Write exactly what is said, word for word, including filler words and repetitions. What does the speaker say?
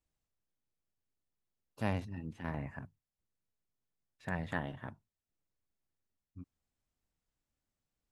ใช่ใช่ใช่ครับใช่ใช่ครับ